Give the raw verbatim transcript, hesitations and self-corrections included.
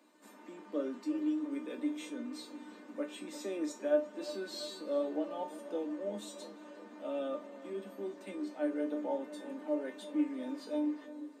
people dealing with addictions, but she says that this is uh, one of the most uh, beautiful things I read about in her experience. And